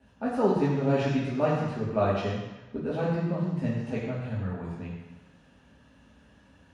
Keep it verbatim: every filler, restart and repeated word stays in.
I told him that I should be delighted to oblige him, but that I did not intend to take my camera with me.